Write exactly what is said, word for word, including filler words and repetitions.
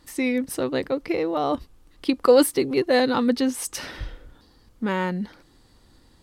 seems. So I'm like, okay, well, keep ghosting me then. I'ma just, man.